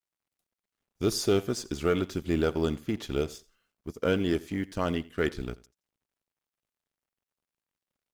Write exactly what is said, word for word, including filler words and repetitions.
This surface is relatively level and featureless, with only a few tiny craterlets.